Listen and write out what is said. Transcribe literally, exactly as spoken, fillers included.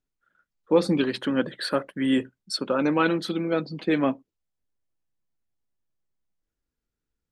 Sowas in die Richtung hätte ich gesagt. Wie ist so deine Meinung zu dem ganzen Thema?